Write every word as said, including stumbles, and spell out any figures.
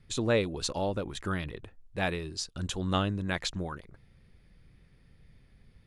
Delay was all that was granted, that is, until nine the next morning.